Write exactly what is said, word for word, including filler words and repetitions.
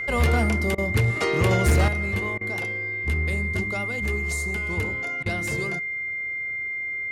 Quiero tanto rozar mi boca en tu cabello hirsuto y así olvidar